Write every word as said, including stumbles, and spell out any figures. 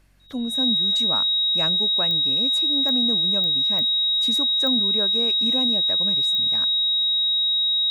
통선 유지와 양국 관계의 책임감 있는 운영을 위한 지속적 노력의 일환이었다고 말했습니다.